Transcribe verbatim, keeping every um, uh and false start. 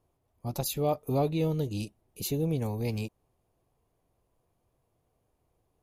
私は上着を脱ぎ、石組みの上に